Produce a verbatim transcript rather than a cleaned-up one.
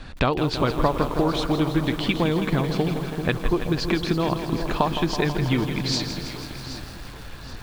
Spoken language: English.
Doubtless my proper course would have been to keep my own counsel and put Miss Gibson off with cautious ambiguities.